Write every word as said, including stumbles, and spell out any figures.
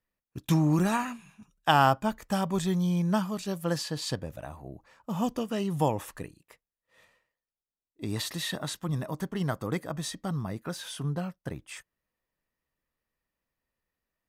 Túra a pak táboření nahoře v lese sebevrahů. Hotovej Wolf Creek. Jestli se aspoň neoteplí natolik, aby si pan Michaels sundal tričko.